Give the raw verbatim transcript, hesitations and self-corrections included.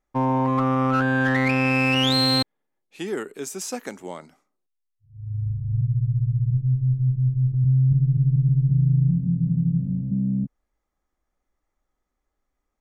Here is the second one.